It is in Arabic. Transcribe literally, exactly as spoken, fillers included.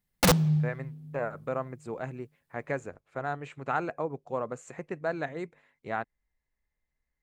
فاهم انت؟ بيراميدز واهلي هكذا. فانا مش متعلق قوي بالكوره، بس حته بقى اللعيب يعني.